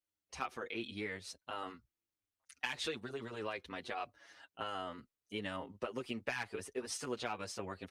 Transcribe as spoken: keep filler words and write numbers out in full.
taught for eight years. Um, actually really, really liked my job. Um, you know, but looking back, it was, it was still a job I was still working